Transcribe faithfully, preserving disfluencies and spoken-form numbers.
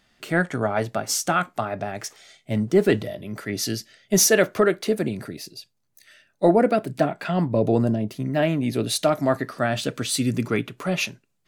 characterized by stock buybacks and dividend increases instead of productivity increases? Or what about the dot-com bubble in the nineteen nineties or the stock market crash that preceded the Great Depression?